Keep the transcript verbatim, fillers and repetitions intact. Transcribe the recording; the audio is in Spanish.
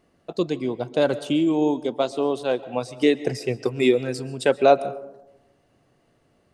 Tú te equivocaste de archivo, ¿qué pasó? O sea, ¿cómo así que trescientos millones? Eso es mucha plata.